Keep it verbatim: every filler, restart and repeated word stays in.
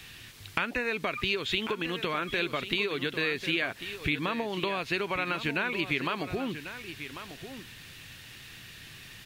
Antes del partido, cinco minutos antes del partido, yo te decía, firmamos un dos a cero para Nacional y firmamos juntos.